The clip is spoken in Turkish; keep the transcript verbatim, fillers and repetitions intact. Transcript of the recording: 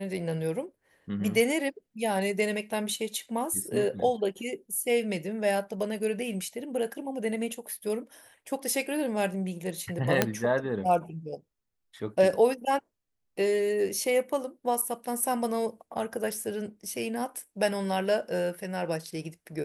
de inanıyorum. Hı Bir hı. denerim. Yani denemekten bir şey çıkmaz. Ee, Kesinlikle. Ol da ki sevmedim veyahut da bana göre değilmiş derim. Bırakırım ama denemeyi çok istiyorum. Çok teşekkür ederim verdiğin bilgiler için de. Bana Rica çok ederim. yardımcı oldu. Çok Ee, güzel. O yüzden e, şey yapalım. WhatsApp'tan sen bana o arkadaşların şeyini at. Ben onlarla e, Fenerbahçe'ye gidip bir